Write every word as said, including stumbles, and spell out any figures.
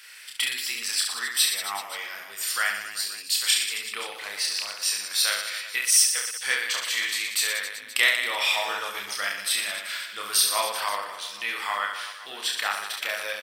do things as groups again, aren't we? Uh, with friends, and especially indoor places like the cinema. So it's a perfect opportunity to get your horror-loving friends, you know, lovers of old horror, lovers of new horror, all to gather together